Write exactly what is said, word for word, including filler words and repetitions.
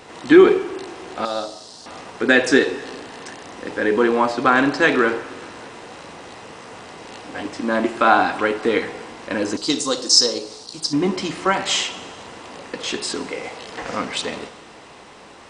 do it. Uh, but that's it. If anybody wants to buy an Integra, nineteen ninety-five right there. And as the kids like to say, it's minty fresh. That shit's so gay. I don't understand it.